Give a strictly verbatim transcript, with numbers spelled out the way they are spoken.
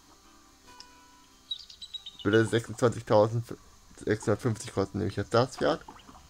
Würde sechsundzwanzigtausendsechshundertfünfzig kosten, nehme ich jetzt das Pferd.